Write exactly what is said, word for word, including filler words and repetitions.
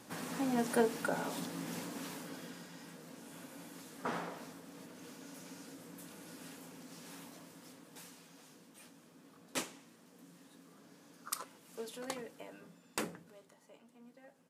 Ai, o cacau. It was really um, weird this second time you do it.